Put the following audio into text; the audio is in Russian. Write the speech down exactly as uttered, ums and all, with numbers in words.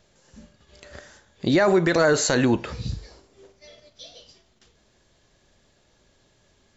Я выбираю салют.